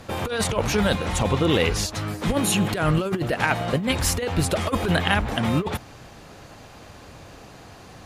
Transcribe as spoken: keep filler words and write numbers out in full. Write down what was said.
First option at the top of the list. Once you've downloaded the app, the next step is to open the app and look